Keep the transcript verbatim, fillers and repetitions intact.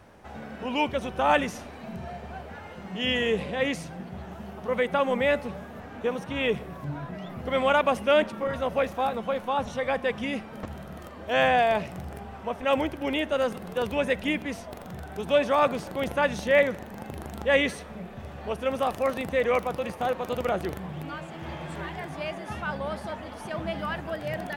o Lucas, o Thales. E é isso, aproveitar o momento, temos que comemorar bastante, pois não foi, não foi fácil chegar até aqui. É uma final muito bonita das, das duas equipes, os dois jogos com o estádio cheio. E é isso, mostramos a força do interior para todo o estado e para todo o Brasil. Nossa, várias vezes falou sobre ser o melhor goleiro da